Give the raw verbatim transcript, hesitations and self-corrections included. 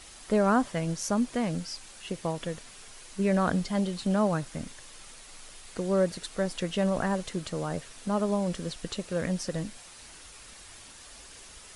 There are things, some things, she faltered, we are not intended to know, I think. The words expressed her general attitude to life, not alone to this particular incident.